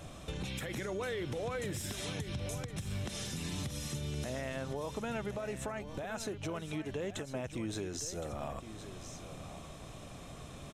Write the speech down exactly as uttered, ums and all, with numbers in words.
Take it away, boys. And welcome in, everybody. Frank Bassett joining you today. Tim Matthews is uh,